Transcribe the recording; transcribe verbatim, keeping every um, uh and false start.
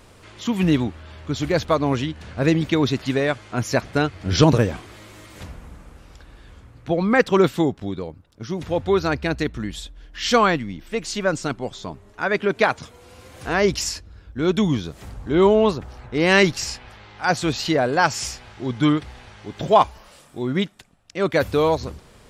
Souvenez-vous que ce Gaspard d'Angy avait mis K O cet hiver un certain Gendréa. Pour mettre le feu aux poudres, je vous propose un quintet plus, champ induit, flexi vingt-cinq pour cent, avec le quatre, un X, le douze, le onze et un X, associé à l'As, au deux, au trois, au huit et au quatorze,